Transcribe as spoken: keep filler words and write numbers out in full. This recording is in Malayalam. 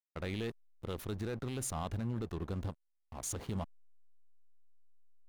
കടയിലെ റെഫ്രിജറേറ്ററിലെ സാധനങ്ങളുടെ ദുർഗന്ധം അസഹ്യമാണ്.